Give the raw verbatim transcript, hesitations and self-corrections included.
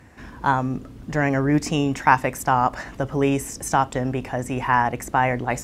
Um, during a routine traffic stop, the police stopped him because he had expired lic